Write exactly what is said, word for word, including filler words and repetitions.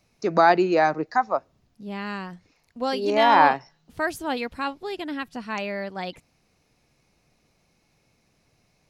your body uh, recover. Yeah. Well, you yeah. know, first of all, you're probably going to have to hire like